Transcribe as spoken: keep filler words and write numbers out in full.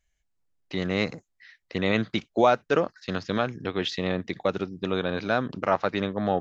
Tiene, tiene veinticuatro si no estoy mal, Djokovic tiene veinticuatro títulos Grand Slam, Rafa tiene como